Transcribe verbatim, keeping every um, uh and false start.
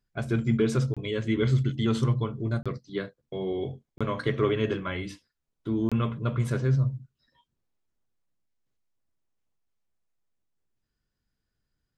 hacer diversas comidas, diversos platillos solo con una tortilla o, bueno, que proviene del maíz. ¿Tú no, no piensas eso?